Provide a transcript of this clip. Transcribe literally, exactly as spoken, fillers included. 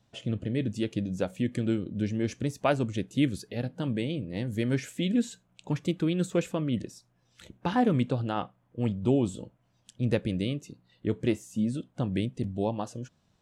acho que no primeiro dia aqui do desafio, que um do, dos meus principais objetivos era também, né, ver meus filhos constituindo suas famílias. Para eu me tornar um idoso independente, eu preciso também ter boa massa muscular.